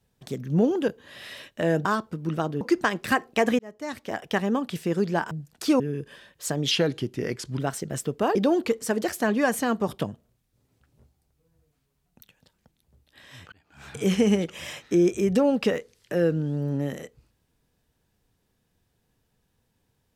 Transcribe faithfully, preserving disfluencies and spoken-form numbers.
Il y a du monde. Euh, Harpe, boulevard de... occupe un quadrilatère ca- carrément qui fait rue de la... qui est au Saint-Michel, qui était ex-boulevard Sébastopol. Et donc, ça veut dire que c'est un lieu assez important. Et, et, et donc... Euh,